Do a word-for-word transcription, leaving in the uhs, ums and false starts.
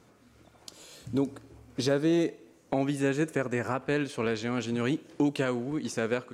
Donc, j'avais envisagé de faire des rappels sur la géo-ingénierie au cas où il s'avère que